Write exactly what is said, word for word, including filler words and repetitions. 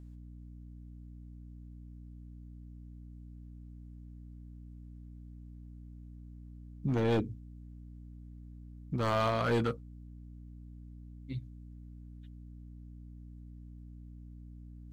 ده ايه ده؟ ده ايه ده؟